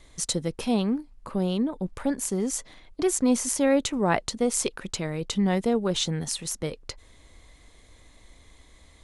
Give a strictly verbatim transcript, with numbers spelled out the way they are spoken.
To the king, queen, or princes, it is necessary to write to their secretary to know their wish in this respect.